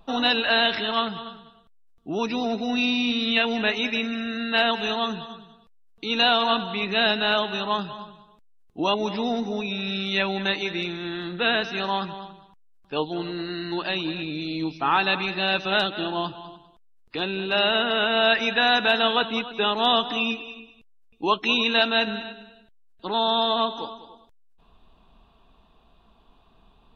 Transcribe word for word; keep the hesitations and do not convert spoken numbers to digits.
الآخرة وجوه يومئذ ناظرة إلى ربها ناظرة ووجوه يومئذ باسرة تظن أن يفعل بها فاقرة كلا إذا بلغت التراقي وقيل من راق